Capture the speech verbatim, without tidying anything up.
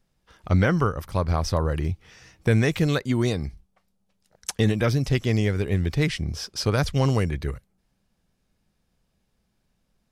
a member of Clubhouse already, then they can let you in. And it doesn't take any of their invitations. So that's one way to do it.